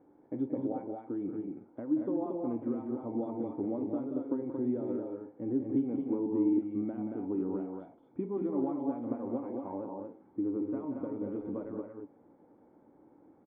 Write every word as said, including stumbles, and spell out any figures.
and just a black screen. Every so often, a giraffe will come walking from one side of the frame to the other, and his penis will be massively erect. People are going to watch that no matter what I call it, because it sounds better than just about everything.